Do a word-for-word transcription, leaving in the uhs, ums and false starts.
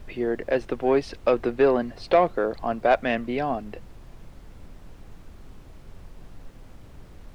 appeared as the voice of the villain Stalker on Batman Beyond.